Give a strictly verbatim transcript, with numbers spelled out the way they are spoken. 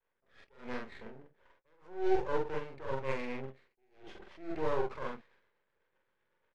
dimension, and whole open domain is pseudo-conscious.